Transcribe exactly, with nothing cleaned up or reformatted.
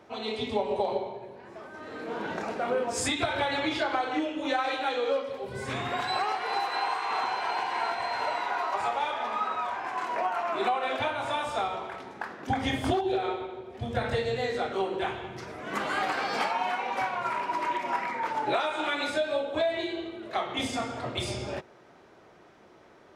Mwenyekiti wa mkoa, sitakaribisha majungu ya aina yoyote ofisini, kwa sababu inaonekana sasa tukifuga tutatengeneza donda. Lazima niseme ukweli kabisa kabisa.